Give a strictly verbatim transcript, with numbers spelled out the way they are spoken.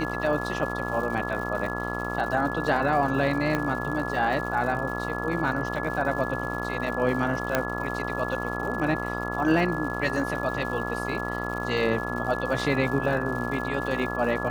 পরিস্থিতিটা হচ্ছে সবচেয়ে বড় ম্যাটার করে। সাধারণত যারা অনলাইনের মাধ্যমে যায় তারা হচ্ছে ওই মানুষটাকে তারা কতটুকু চেনে বা ওই মানুষটার পরিচিতি কতটুকু, মানে অনলাইন প্রেজেন্সের কথাই বলতেছি, যে হয়তোবা সে রেগুলার ভিডিও তৈরি করে,